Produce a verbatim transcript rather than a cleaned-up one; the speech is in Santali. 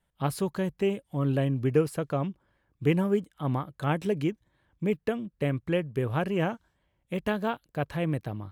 ᱟᱥᱳᱠᱟᱭᱛᱮ, ᱚᱱᱞᱟᱭᱤᱱ ᱵᱤᱰᱟᱹᱣ ᱥᱟᱠᱟᱢ ᱵᱮᱱᱟᱣᱤᱡ ᱟᱢᱟᱜ ᱠᱟᱨᱰ ᱞᱟᱹᱜᱤᱫ ᱢᱤᱫᱴᱟᱝ ᱴᱮᱢᱯᱞᱮᱴ ᱵᱮᱣᱦᱟᱨ ᱨᱮᱭᱟᱜ ᱮᱴᱟᱜᱟᱜ ᱠᱟᱛᱷᱟᱭ ᱢᱮᱛᱟᱢᱟ ᱾